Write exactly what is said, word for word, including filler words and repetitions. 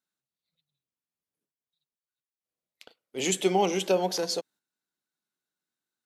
Justement, juste avant que ça sorte.